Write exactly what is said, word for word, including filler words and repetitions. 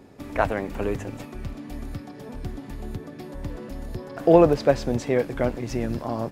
gathering pollutants. All of the specimens here at the Grunt Museum are